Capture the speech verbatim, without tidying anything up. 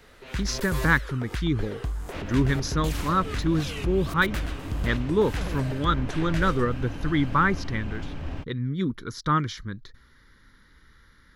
He stepped back from the keyhole, drew himself up to his full height, and looked from one to another of the three bystanders in mute astonishment.